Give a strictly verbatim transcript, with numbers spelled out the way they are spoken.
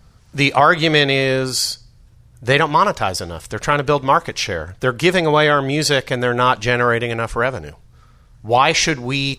The argument is they don't monetize enough. They're trying to build market share. They're giving away our music and they're not generating enough revenue. Why should we